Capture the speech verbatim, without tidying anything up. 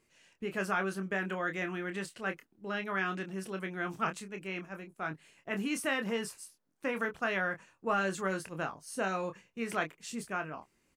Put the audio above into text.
because I was in Bend, Oregon. We were just like laying around in his living room watching the game, having fun. And he said his favorite player was Rose Lavelle. So he's like, she's got it all.